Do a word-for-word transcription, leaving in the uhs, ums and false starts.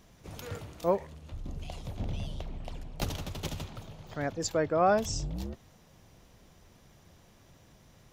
Oh. Coming out this way, guys.